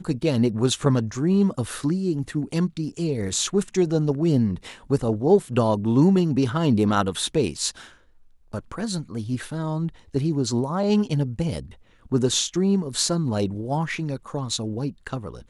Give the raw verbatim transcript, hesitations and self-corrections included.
again, it was from a dream of fleeing through empty air, swifter than the wind, with a wolf-dog looming behind him out of space. But presently he found that he was lying in a bed, with a stream of sunlight washing across a white coverlet.